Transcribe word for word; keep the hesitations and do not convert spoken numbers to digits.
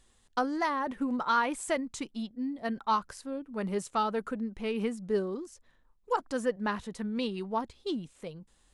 A lad whom I sent to Eton and Oxford when his father couldn't pay his bills. What does it matter to me what he thinks?